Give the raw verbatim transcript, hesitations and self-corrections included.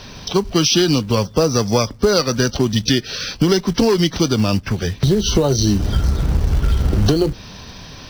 Nos clochers ne doivent pas avoir peur d'être audités. Nous l'écoutons au micro de Mantouré. J'ai choisi de ne